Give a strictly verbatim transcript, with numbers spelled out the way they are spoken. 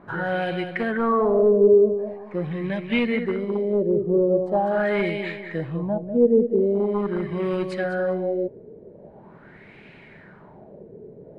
प्यार करो कहीं न फिर देर हो जाए, कहीं न फिर देर हो जाए।